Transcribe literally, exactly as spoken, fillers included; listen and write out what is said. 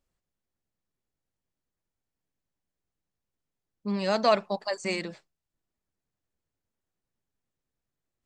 Hum, eu adoro pão caseiro.